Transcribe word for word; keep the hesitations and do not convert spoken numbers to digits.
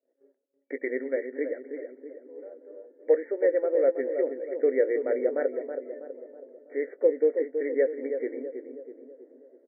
que tener una estrella. Por eso me ha llamado la atención la historia de María Marta, que es con dos estrellas Michelin